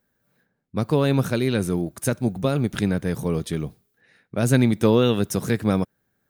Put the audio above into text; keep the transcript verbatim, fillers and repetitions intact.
מה קורה אם החליל הזה הוא קצת מוגבל מבחינת היכולות שלו? ואז אני מתעורר וצוחק מהמחשבה.